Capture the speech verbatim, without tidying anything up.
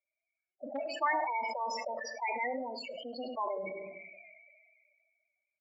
The British Royal Air Force focused primarily on strategic bombing.